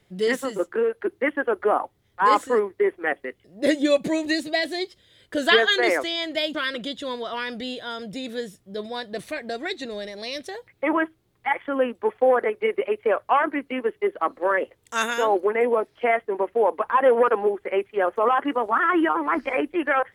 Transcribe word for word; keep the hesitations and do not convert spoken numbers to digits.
This, this is, is a good. This is a go. I approve is, this message. You approve this message? Because yes, I understand ma'am. They trying to get you on with R and B um, Divas, the one, the first, the original in Atlanta. It was actually before they did the A T L. R and B Divas is a brand. Uh-huh. So when they were casting before, but I didn't want to move to A T L. So a lot of people, why you don't like the A T L girl?